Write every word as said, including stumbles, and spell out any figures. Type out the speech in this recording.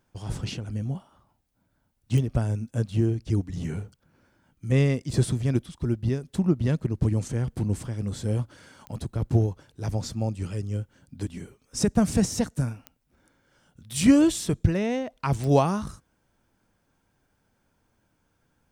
pour rafraîchir la mémoire. Dieu n'est pas un, un Dieu qui est oublieux, mais il se souvient de tout, ce que le bien, tout le bien que nous pourrions faire pour nos frères et nos sœurs, en tout cas pour l'avancement du règne de Dieu. C'est un fait certain. Dieu se plaît à voir